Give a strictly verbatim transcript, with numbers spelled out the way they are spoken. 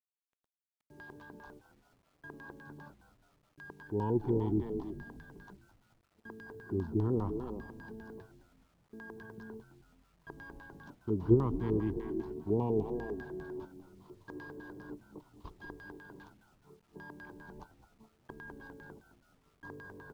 Wow, Katie. Good girl. Good girl, Katie. Whoa.